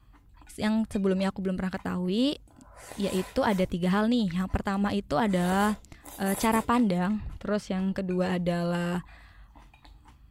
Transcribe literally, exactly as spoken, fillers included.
yang sebelumnya aku belum pernah ketahui, yaitu ada tiga hal nih. Yang pertama itu adalah e, cara pandang, terus yang kedua adalah